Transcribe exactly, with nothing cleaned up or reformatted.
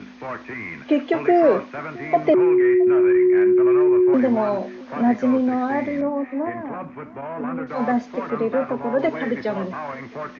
結局ホテルでも馴染みのあるようなものを出してくれるところで食べちゃうんです。